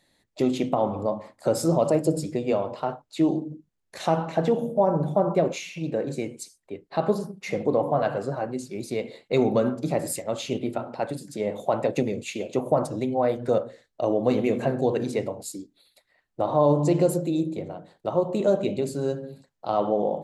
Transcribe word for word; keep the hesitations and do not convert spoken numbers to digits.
就去报名咯。可是哦，在这几个月哦，他就他他就换换掉去的一些景点，他不是全部都换了，可是他就是有一些，哎，我们一开始想要去的地方，他就直接换掉，就没有去了，就换成另外一个呃，我们也没有看过的一些东西。然后这个是第一点啦，然后第二点就是啊、我